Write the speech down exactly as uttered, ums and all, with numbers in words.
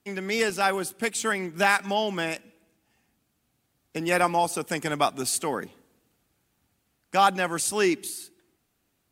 to me as I was picturing that moment, and yet I'm also thinking about this story. God never sleeps.